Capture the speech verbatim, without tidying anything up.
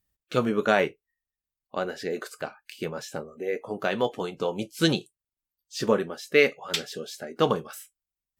興味深いお話がいくつか聞けましたので、今回もポイントをみっつに絞りましてお話をしたいと思います。